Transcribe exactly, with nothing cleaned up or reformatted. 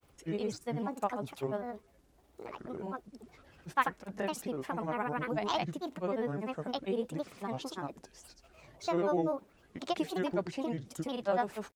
is the cultural factor that people from around the activity So, give the opportunity to develop